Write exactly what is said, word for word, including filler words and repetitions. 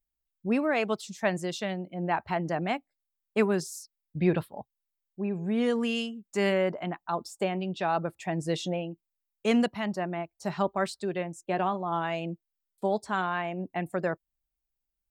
we were able to transition in that pandemic. It was beautiful. We really did an outstanding job of transitioning in the pandemic to help our students get online full time and for their